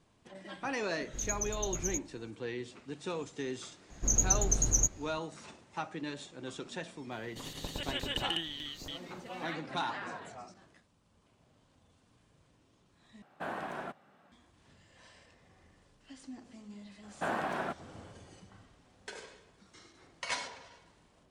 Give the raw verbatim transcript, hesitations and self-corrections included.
Anyway, shall we all drink to them, please? The toast is health, wealth, happiness and a successful marriage. Thank you, Pat. Thank you, Pat. Laisse-moi un peu nerveuse.